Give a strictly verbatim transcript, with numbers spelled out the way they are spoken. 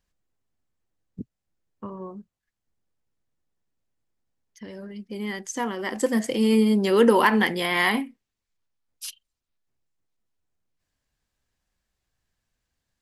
Ờ, trời ơi, thế nên là chắc là bạn rất là sẽ nhớ đồ ăn ở nhà ấy.